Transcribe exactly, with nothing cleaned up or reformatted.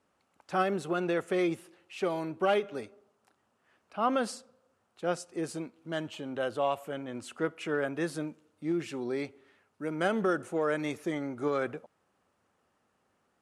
times when their faith shone brightly. Thomas just isn't mentioned as often in Scripture and isn't usually remembered for anything good.